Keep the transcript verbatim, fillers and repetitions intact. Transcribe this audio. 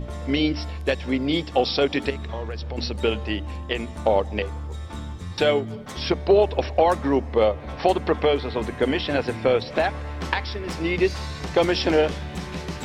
means that we need also to take our responsibility in our neighborhood. So support of our group uh, for the proposals of the Commission as a first step. Action is needed. Commissioner,